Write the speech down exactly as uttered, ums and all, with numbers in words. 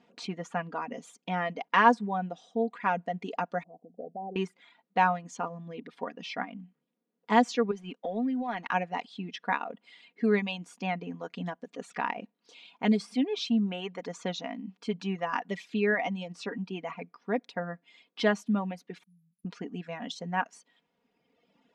to the sun goddess, and as one, the whole crowd bent the upper half of their bodies, bowing solemnly before the shrine. Esther was the only one out of that huge crowd who remained standing looking up at the sky. And as soon as she made the decision to do that, the fear and the uncertainty that had gripped her just moments before completely vanished. And that's